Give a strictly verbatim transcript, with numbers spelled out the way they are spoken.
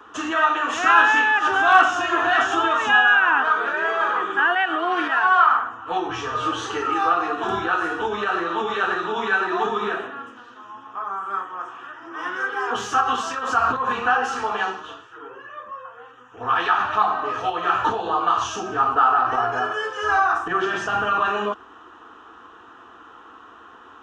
Tinha uma mensagem, faça e o resto Deus fará. Aleluia. Oh, Jesus querido, aleluia, aleluia, aleluia, aleluia, aleluia. Os saduceus aproveitaram esse momento. Deus já está trabalhando.